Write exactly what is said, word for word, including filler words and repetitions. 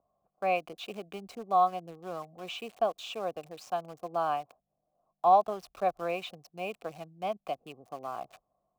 afraid that she had been too long in the room where she felt sure that her son was alive. All those preparations made for him meant that he was alive.